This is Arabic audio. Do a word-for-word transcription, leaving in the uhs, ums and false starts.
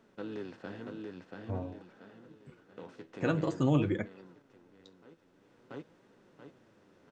خلي الفاهم خلي الفاهم اه لو في الكلام ده بتنجان اصلا هو اللي بياكل.